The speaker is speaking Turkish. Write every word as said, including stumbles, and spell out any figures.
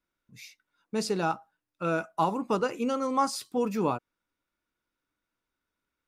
Mesela e, Avrupa'da inanılmaz sporcu var.